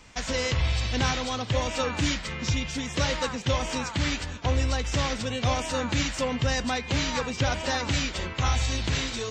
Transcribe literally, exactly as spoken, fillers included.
And I don't wanna fall so deep, cause she treats life like it's Dawson's Creek. Only like songs with an awesome beat, so I'm glad Mike P always drops that heat. And possibly you'll